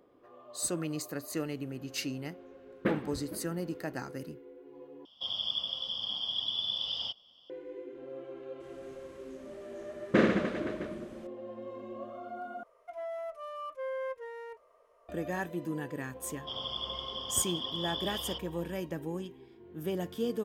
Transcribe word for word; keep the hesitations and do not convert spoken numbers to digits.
somministrazione di medicine, composizione di cadaveri. Pregarvi d'una grazia. Sì, la grazia che vorrei da voi ve la chiedo